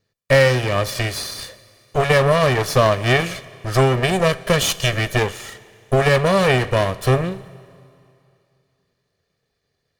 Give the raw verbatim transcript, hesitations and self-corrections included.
Ey Aziz! Ulema-i zahir, Rumi nakkaş gibidir. Ulema-i batın,